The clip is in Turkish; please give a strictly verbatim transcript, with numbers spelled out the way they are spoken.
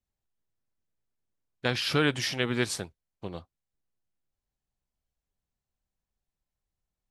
Ya şöyle düşünebilirsin bunu.